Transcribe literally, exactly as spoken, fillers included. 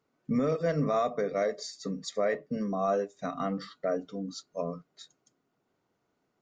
Möhren war bereits zum zweiten Mal Veranstaltungsort.